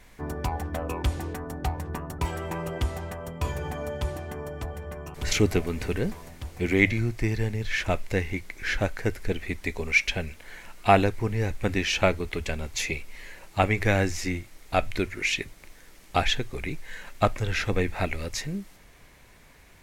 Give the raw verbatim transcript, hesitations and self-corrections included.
শ্রোতা বন্ধুরা, রেডিও তেহরানের সাপ্তাহিক সাক্ষাৎকার ভিত্তিক অনুষ্ঠান আলাপনে আপনাদের স্বাগত জানাচ্ছি। আমি গাজী আব্দুর রশিদ। আশা করি আপনারা সবাই ভালো আছেন।